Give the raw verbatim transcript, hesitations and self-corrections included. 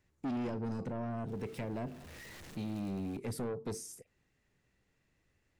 y alguna otra va a dar de qué hablar. Y eso, pues,